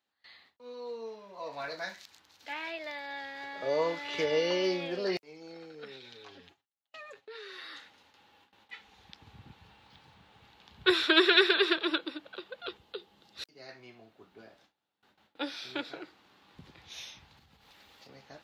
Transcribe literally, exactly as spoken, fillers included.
ออกมาได้ไหมได้เลยโอเคเลยพี่แดนมีมงกุฎด้วยใช่ไหมครับ